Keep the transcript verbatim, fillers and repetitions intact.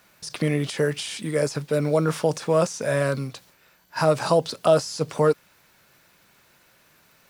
Community Church, you guys have been wonderful to us and have helped us support